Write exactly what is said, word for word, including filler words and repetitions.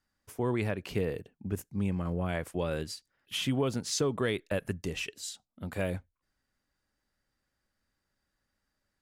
before we had a kid with me and my wife was she wasn't so great at the dishes, okay?